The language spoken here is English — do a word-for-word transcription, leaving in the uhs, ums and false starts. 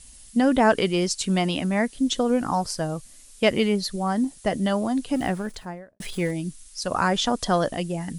No doubt it is to many American children also, yet it is one that no one can ever tire of hearing, so I shall tell it again.